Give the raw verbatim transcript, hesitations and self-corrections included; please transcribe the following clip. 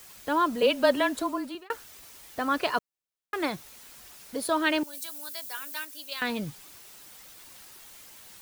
तव्हां ब्लेड बदलण छो भुलिजी विया? तव्हांखे न ॾिसो हाणे मुंहिंजे मुंहं ते दाण दाण थी विया आहिनि।